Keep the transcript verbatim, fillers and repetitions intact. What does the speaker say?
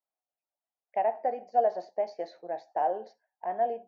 Caracteritza les espècies forestals analitzant